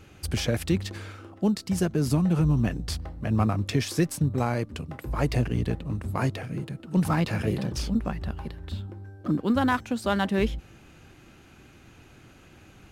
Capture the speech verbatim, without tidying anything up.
beschäftigt. Und dieser besondere Moment, wenn man am Tisch sitzen bleibt und weiterredet und weiterredet und weiterredet. Und weiterredet. Und unser Nachtisch soll natürlich